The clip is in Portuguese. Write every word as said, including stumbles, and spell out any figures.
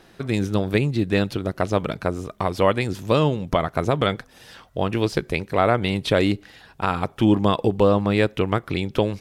ordens não vêm de dentro da Casa Branca, as, as ordens vão para a Casa Branca, onde você tem claramente aí a, a turma Obama e a turma Clinton